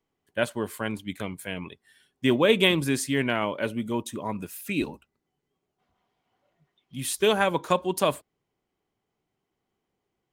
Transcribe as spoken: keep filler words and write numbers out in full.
That's where friends become family. The away games this year now, as we go to on the field, you still have a couple tough